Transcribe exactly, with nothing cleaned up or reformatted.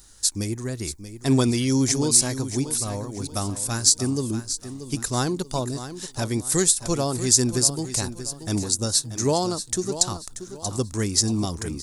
made ready. And when the usual sack of wheat flour was bound fast in the loop, he climbed upon it, having first put on his invisible cap, and was thus drawn up to the top of the brazen mountain.